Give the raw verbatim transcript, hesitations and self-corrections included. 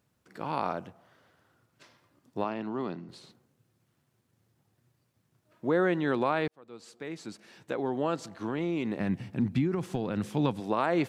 God lie in ruins? Where in your life are those spaces that were once green and, and beautiful and full of life